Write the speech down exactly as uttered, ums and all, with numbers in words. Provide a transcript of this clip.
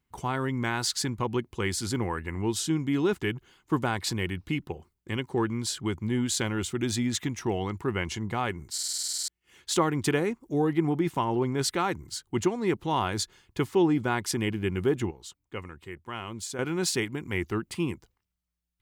Requiring masks in public places in Oregon will soon be lifted for vaccinated people, in accordance with new Centers for Disease Control and Prevention guidance. Starting today, Oregon will be following this guidance, which only applies to fully vaccinated individuals, Governor Kate Brown said in a statement May thirteenth.